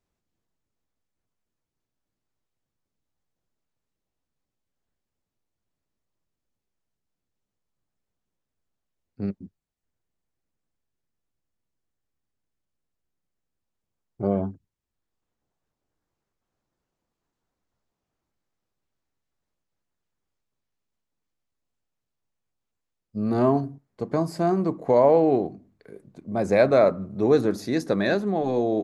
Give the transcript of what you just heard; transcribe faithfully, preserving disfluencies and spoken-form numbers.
Hum. Ó, não, tô pensando qual. Mas é da, do Exorcista mesmo?